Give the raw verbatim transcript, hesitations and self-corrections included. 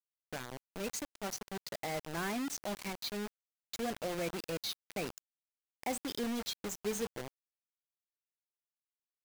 brown makes it possible to add lines or hatching to an already etched plate, as the image is visible